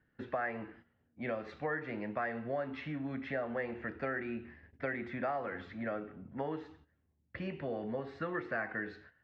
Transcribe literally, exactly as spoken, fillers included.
buying, you know, splurging and buying one Chiwu Chiang Wang for thirty, thirty-two dollars. You know, most people, most silver stackers